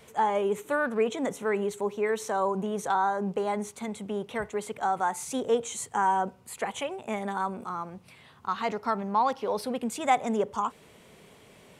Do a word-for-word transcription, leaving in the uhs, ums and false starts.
A third region that's very useful here, so these uh, bands tend to be characteristic of uh, C H uh, stretching in um, um, uh, hydrocarbon molecules. So we can see that in the epoxy.